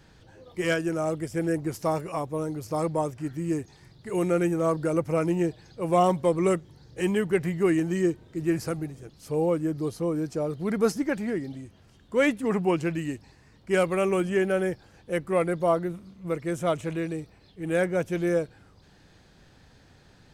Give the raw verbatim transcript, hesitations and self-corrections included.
कि यह जनाब किसी ने गुस्ताख अपना गुस्ताख बात की है कि उन्होंने जनाब गल फलानी है अवाम पब्लिक इन्नी इकट्ठी हो जाती है कि जी सब भी नहीं चलती सौ हो जाए दो सौ हो जाए चार पूरी बस्ती इकट्ठी हो जाती है कोई झूठ बोल छड़िए कि अपना लो जी इन्होंने एक कुरान पाक वर्के साथ छड़े ने इन्हें गच छड़े